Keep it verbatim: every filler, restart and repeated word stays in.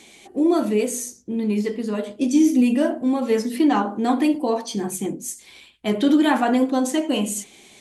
uma vez no início do episódio e desliga uma vez no final. Não tem corte nas cenas. É tudo gravado em um plano de sequência.